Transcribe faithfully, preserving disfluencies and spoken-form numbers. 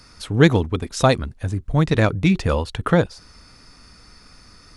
wriggled with excitement as he pointed out details to Chris.